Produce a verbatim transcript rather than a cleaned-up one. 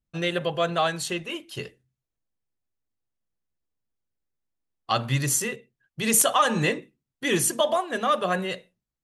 Anneyle babaanne aynı şey değil ki. Abi birisi birisi annen, birisi babaannen abi hani